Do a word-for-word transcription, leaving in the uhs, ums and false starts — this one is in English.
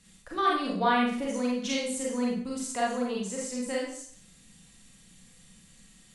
Come on, you wine-fizzling, gin-sizzling, boost-guzzling existences.